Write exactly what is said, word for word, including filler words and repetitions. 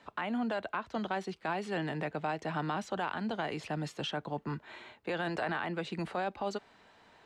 hundertachtunddreißig Geiseln in der Gewalt der Hamas oder anderer islamistischer Gruppen. Während einer einwöchigen Feuerpause